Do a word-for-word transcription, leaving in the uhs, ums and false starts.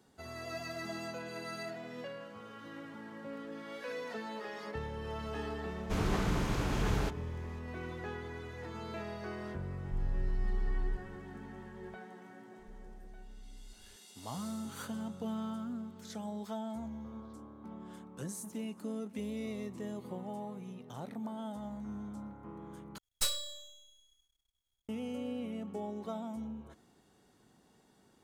Махаббат жалған, бізде көп еді ғой арман. Не болған